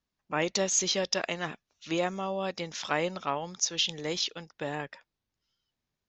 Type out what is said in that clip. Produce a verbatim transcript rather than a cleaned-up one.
Weiter sicherte eine Wehrmauer den freien Raum zwischen Lech und Berg.